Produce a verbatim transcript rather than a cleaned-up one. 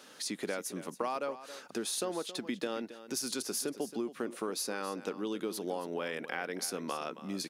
So you could add some vibrato. There's so much to be done. This is just a simple blueprint for a sound that really goes a long way in adding some uh, music